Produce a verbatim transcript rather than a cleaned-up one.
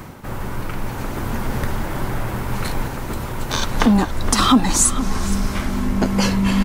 No, Thomas.